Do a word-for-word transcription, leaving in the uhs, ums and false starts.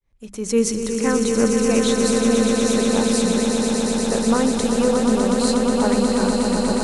It is easy to count your obligations to strangers like that, but mine to you and yours are incalculable.